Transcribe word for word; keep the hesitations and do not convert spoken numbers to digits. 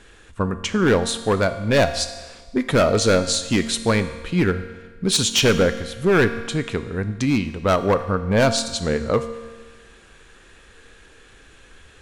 for materials for that nest because, as he explained to Peter, Missus Chebec is very particular indeed about what her nest is made of.